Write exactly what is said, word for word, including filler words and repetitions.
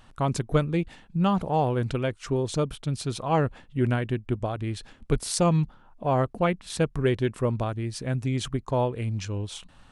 Consequently, not all intellectual substances are united to bodies, but some are quite separated from bodies, and these we call angels.